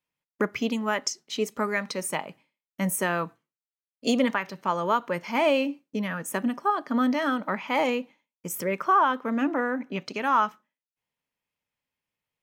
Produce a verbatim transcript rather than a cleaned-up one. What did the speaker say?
repeating what she's programmed to say. And so even if I have to follow up with, hey, you know, it's seven o'clock, come on down, or hey, it's three o'clock, remember, you have to get off.